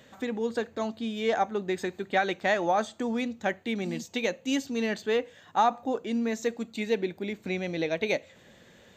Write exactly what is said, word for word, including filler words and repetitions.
फिर बोल सकता हूँ कि ये आप लोग देख सकते हो क्या लिखा है, watch to win thirty minutes. ठीक है, तीस मिनट्स पे आपको इनमें से कुछ चीज़ें बिल्कुल ही फ्री में मिलेगा। ठीक है,